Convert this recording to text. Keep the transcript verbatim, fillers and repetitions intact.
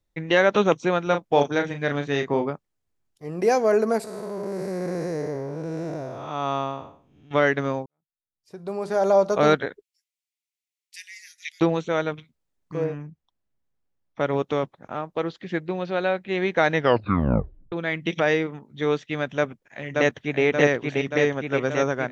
India का तो सबसे मतलब पॉपुलर सिंगर में से एक होगा। इंडिया वर्ल्ड में वर्ल्ड में होगा। सिद्धू मूसेवाला होता तो और सिद्धू मूसेवाला भी। कोई। हम्म। पर वो तो अब हाँ, पर उसकी सिद्धू मूसेवाला के भी गाने का टू नाइनटी फाइव जो उसकी मतलब डेथ की डेट है उसी पे मतलब ऐसा सा गाना